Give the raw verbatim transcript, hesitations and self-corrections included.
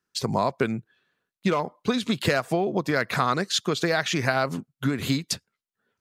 them up. And, you know, please be careful with the Iconics because they actually have good heat.